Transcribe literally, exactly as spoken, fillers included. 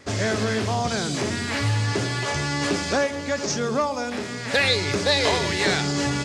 Every morning they get you rolling. Hey, hey, oh yeah.